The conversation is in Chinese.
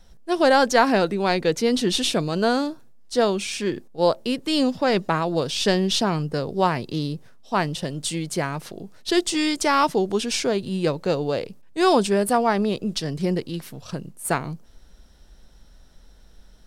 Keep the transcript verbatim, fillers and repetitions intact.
那回到家还有另外一个坚持是什么呢？就是我一定会把我身上的外衣换成居家服，是居家服，不是睡衣哦，各位。因为我觉得在外面一整天的衣服很脏。